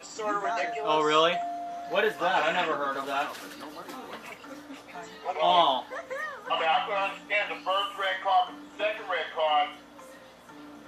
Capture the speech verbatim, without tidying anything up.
Sort of ridiculous. Oh, really? What is that? I never heard of that. Oh. Okay, I can understand the first red card, the second red card.